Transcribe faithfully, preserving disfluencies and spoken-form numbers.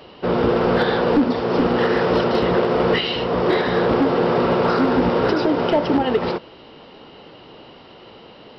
Just like catch him on an